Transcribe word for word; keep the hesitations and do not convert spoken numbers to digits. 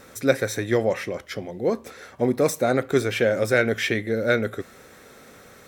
letesz egy javaslatcsomagot, amit aztán a közös az elnökség, elnökök